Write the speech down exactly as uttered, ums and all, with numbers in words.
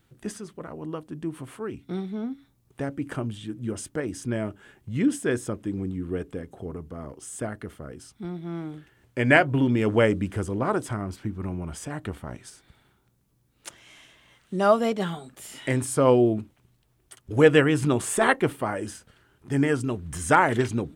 this is what I would love to do for free. Mm-hmm. That becomes your, your space. Now, you said something when you read that quote about sacrifice. Mm-hmm. And that blew me away because a lot of times people don't want to sacrifice. No, they don't. And so where there is no sacrifice, then there's no desire, there's no